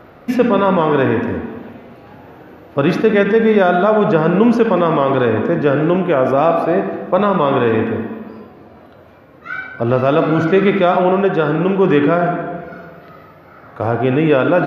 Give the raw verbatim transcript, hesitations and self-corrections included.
से पनाह मांग रहे थे। फरिश्ते कहते कि या अल्लाह वो जहन्नुम से पनाह मांग रहे थे, जहन्नुम के अजाब से पनाह मांग रहे थे। अल्लाह ताला पूछते कि क्या उन्होंने जहन्नुम को देखा है? कहा कि नहीं या अल्लाह